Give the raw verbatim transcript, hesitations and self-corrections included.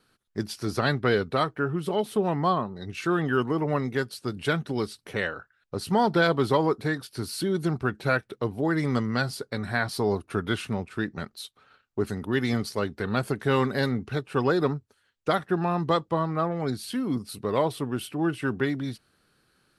It's designed by a doctor who's also a mom, ensuring your little one gets the gentlest care. A small dab is all it takes to soothe and protect, avoiding the mess and hassle of traditional treatments. With ingredients like dimethicone and petrolatum, Doctor Mom Butt Balm not only soothes, but also restores your baby's